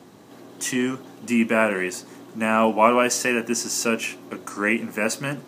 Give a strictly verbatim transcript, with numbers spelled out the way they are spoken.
two D batteries. Now, why do I say that this is such a great investment?